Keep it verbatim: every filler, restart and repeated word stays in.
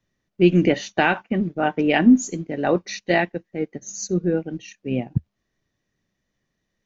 Wegen der starken Varianz in der Lautstärke fällt das Zuhören schwer.